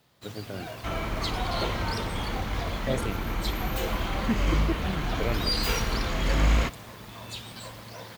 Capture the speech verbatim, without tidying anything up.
Perfectamente. Así.